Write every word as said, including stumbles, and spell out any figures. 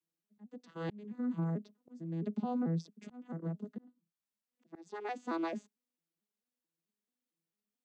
At the time, in her heart, was Amanda Palmer's Tron Heart replica. The first time I saw my